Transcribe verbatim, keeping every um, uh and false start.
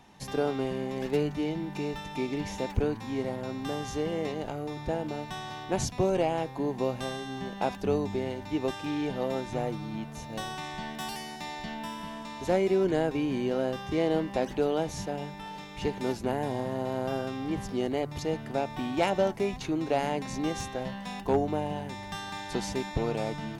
Stromy vidím kytky, když se prodírám mezi autama. Na sporáku oheň a v troubě divokýho zajíce. Zajdu na výlet jenom tak do lesa, všechno znám, nic mě nepřekvapí. Já velkej čundrák z města, koumák, co si poradí.